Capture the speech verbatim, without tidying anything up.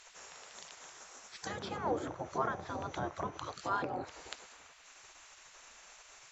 Включи музыку город золотой пробка парень.